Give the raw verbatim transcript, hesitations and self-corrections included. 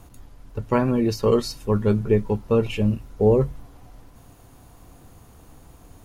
The primary source for the Greco-Persian War